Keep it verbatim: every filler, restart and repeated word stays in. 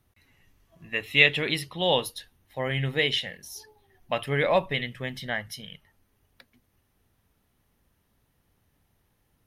The theatre is closed for renovations, but will reopen in twenty nineteen.